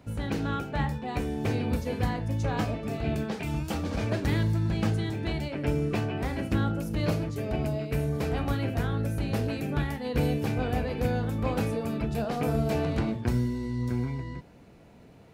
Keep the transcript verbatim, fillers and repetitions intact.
In my backpack, hey, would you like to try a pair? The man from Legion bit it, and his mouth was filled with joy. And when he found the seed, he planted it for every girl and boy to enjoy.